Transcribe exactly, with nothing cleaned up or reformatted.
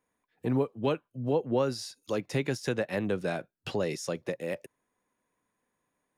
And what what what was like? Take us to the end of that place, like the